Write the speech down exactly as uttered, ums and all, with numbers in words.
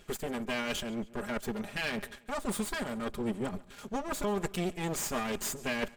Christine and Dash, and perhaps even Hank, and also Susanna, not to leave you out. What were some of the key insights that